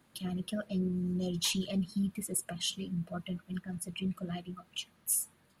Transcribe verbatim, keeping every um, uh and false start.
Mechanical energy and heat is especially important when considering colliding objects.